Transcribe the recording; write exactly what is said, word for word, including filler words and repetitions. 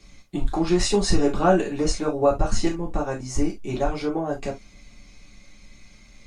Une congestion cérébrale laisse le roi partiellement paralysé et largement incapable.